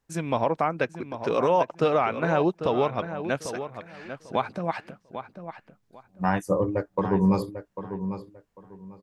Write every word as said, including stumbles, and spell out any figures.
لازم مهارات عندك تقرا تقرا عنها وتطورها من نفسك، واحده واحده واحده واحده. انا عايز اقول لك برضو بمناسبة